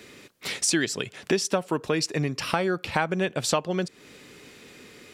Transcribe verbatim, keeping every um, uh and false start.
Seriously, this stuff replaced an entire cabinet of supplements.